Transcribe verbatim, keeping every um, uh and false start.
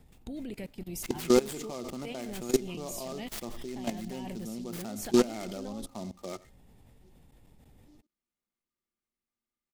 pública aqui do estado do Sul tem na ciência, né, da área da segurança.